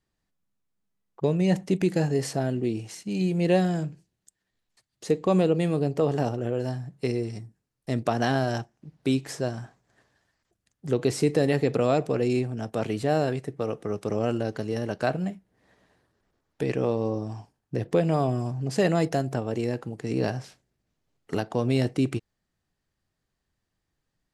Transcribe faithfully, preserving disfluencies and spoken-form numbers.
Comidas típicas de San Luis. Sí, mira, se come lo mismo que en todos lados, la verdad. Eh, empanadas, pizza. Lo que sí tendrías que probar por ahí es una parrillada, ¿viste? Por, por probar la calidad de la carne. Pero después no, no sé, no hay tanta variedad como que digas la comida típica.